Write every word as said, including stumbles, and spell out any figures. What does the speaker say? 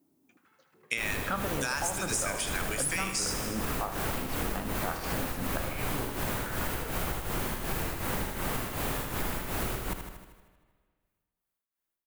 And Companies that's the deception that we face.